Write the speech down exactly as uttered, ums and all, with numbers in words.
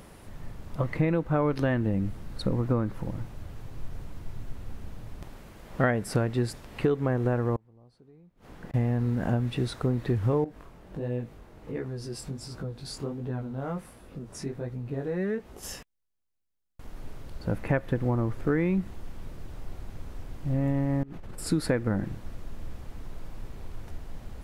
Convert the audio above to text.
Volcano-powered landing. That's what we're going for. Alright, so I just killed my lateral velocity, and I'm just going to hope that air resistance is going to slow me down enough. Let's see if I can get it. So I've capped at one oh three, and suicide burn.